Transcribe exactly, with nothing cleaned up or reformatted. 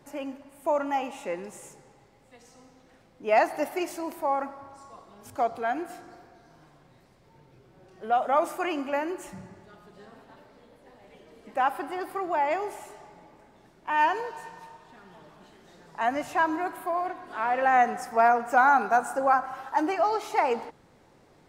For nations. Thistle. Yes, the thistle for Scotland. Scotland. Rose for England. Daffodil. Daffodil for Wales. And? Shamrock. And the shamrock for Ireland. Well done. That's the one. And they all shape